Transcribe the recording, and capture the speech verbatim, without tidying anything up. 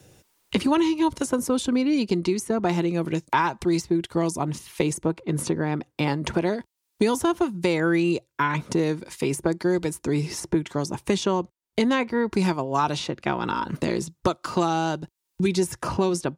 If you want to hang out with us on social media, you can do so by heading over to at Three Spooked Girls on Facebook, Instagram, and Twitter. We also have a very active Facebook group. It's Three Spooked Girls Official. In that group, we have a lot of shit going on. There's book club. We just closed a